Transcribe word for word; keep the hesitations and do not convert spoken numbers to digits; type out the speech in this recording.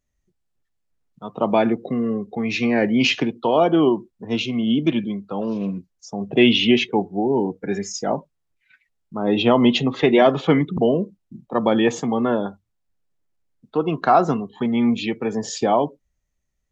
Eu trabalho com, com engenharia em escritório, regime híbrido, então são três dias que eu vou presencial. Mas realmente no feriado foi muito bom. Trabalhei a semana toda em casa, não fui nenhum dia presencial.